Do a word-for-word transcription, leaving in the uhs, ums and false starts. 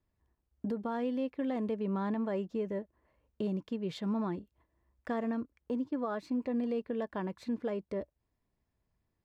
ദുബായിലേക്കുള്ള എൻ്റെ വിമാനം വൈകിയത് എനിക്ക് വിഷമമായി, കാരണം എനിക്ക് വാഷിംഗ്ടണിലേക്കുള്ള കണക്ഷൻ ഫ്ലൈറ്റ്